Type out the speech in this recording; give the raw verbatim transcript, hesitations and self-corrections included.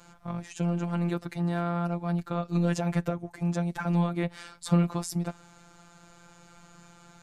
아, 휴전을 좀 하는 게 어떻겠냐라고 하니까 응하지 않겠다고 굉장히 단호하게 선을 그었습니다.